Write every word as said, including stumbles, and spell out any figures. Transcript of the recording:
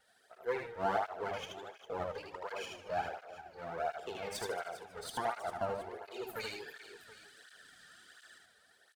very broad question or a big question that you know I can't answer as a response. I apologize for you.